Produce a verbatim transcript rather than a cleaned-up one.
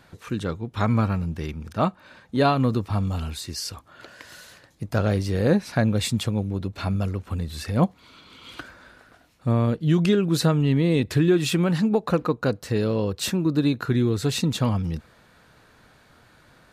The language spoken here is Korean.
풀자고 반말하는 데입니다. 야, 너도 반말할 수 있어. 이따가 이제 사연과 신청곡 모두 반말로 보내주세요. 어, 육일구삼 님이 들려주시면 행복할 것 같아요. 친구들이 그리워서 신청합니다.